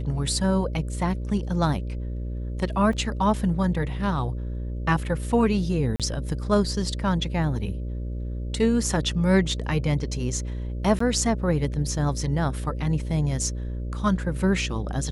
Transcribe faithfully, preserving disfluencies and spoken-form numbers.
were so exactly alike that Archer often wondered how, after forty years of the closest conjugality, two such merged identities ever separated themselves enough for anything as controversial as